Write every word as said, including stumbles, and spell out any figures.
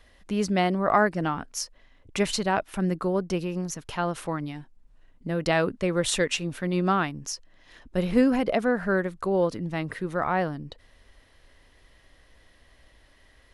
These men were Argonauts, drifted up from the gold diggings of California. No doubt they were searching for new mines. But who had ever heard of gold in Vancouver Island?